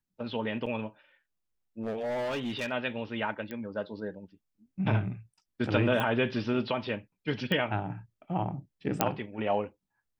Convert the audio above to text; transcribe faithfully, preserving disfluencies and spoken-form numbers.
绳索联动什么。我以前那间公司压根就没有在做这些东西，嗯，就真的还在只是赚钱，就这样啊啊，就到挺无聊了。